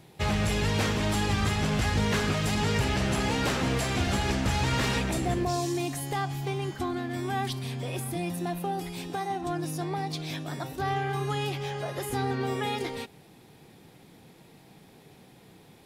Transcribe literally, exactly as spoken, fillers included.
And I'm all mixed up, feeling cornered and rushed. They say it's my fault, but I want it so much. Wanna fly away, but the sun will rain.